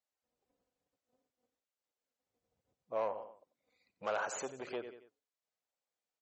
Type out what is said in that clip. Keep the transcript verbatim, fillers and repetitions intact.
اه، ما انا حسيت بكده.